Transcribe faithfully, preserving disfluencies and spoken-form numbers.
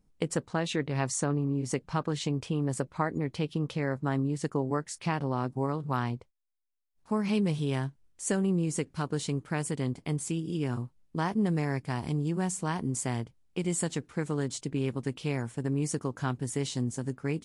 It's a pleasure to have Sony Music Publishing team as a partner taking care of my musical works catalog worldwide. Jorge Mejia, Sony Music Publishing President and C E O, Latin America and U S Latin said, "It is such a privilege to be able to care for the musical compositions of the great